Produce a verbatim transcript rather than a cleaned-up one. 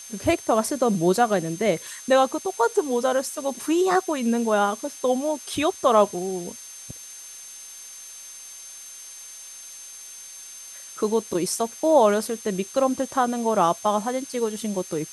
그 캐릭터가 쓰던 모자가 있는데 내가 그 똑같은 모자를 쓰고 브이 하고 있는 거야. 그래서 너무 귀엽더라고. 그것도 있었고 어렸을 때 미끄럼틀 타는 거를 아빠가 사진 찍어주신 것도 있고